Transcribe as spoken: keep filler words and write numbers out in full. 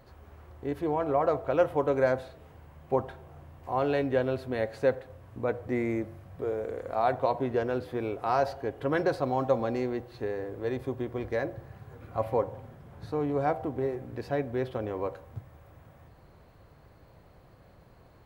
If you want a lot of color photographs, put online journals may accept, but the uh, hard copy journals will ask a tremendous amount of money which uh, very few people can afford. So you have to be decide based on your work.